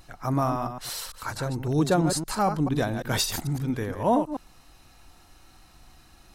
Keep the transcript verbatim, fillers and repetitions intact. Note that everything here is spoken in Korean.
아마 가장 노장 스타분들이 아닐까 싶은데요.